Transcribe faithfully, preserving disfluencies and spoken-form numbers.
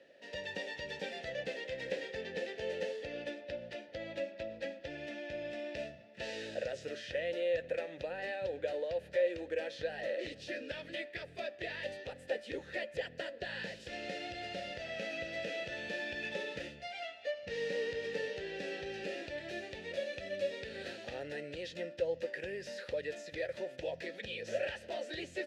Разрушение трамвая уголовкой угрожает, и чиновников опять под статью хотят отдать. А на Нижнем толпы крыс ходят сверху в бок и вниз. Расползлись и